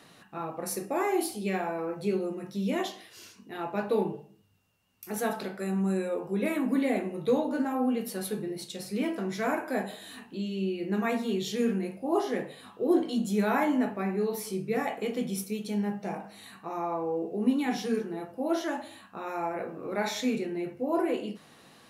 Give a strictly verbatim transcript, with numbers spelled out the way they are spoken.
Просыпаюсь, я делаю макияж, потом завтракаем мы, гуляем. Гуляем мы долго на улице, особенно сейчас летом, жарко. И на моей жирной коже он идеально повел себя. Это действительно так. У меня жирная кожа, расширенные поры. И